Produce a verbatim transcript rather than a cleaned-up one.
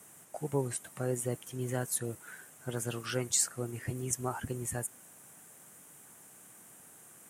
Куба выступает за оптимизацию разоруженческого механизма Организации